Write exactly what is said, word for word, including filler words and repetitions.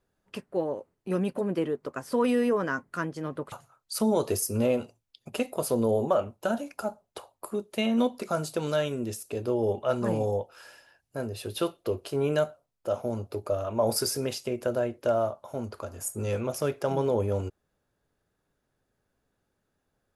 結構読み込んでるとか、そういうような感じの読書。そうですね。結構その、まあ、誰か特定のって感じでもないんですけど、あはい。の、なんでしょう、ちょっと気になった本とか、まあ、おすすめしていただいた本とかですね、まあ、そういったうん。ものを読ん